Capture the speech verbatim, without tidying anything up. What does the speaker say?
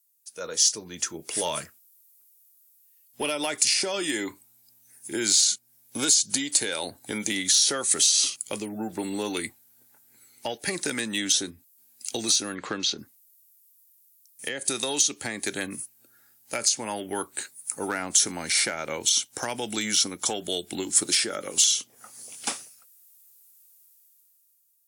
that I still need to apply. What I'd like to show you is this detail in the surface of the rubrum lily. I'll paint them in using alizarin crimson. After those are painted in, that's when I'll work around to my shadows, probably using a cobalt blue for the shadows.